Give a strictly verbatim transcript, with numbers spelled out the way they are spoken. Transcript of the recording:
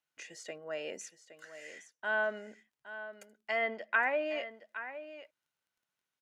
interesting ways. Interesting ways. Um, um, and I and I